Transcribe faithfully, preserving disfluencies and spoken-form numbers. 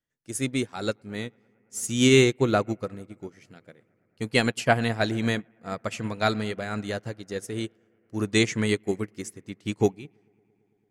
किसी भी हालत में सीएए को लागू करने की कोशिश ना करें, क्योंकि अमित शाह ने हाल ही में पश्चिम बंगाल में ये बयान दिया था कि जैसे ही पूरे देश में ये कोविड की स्थिति ठीक होगी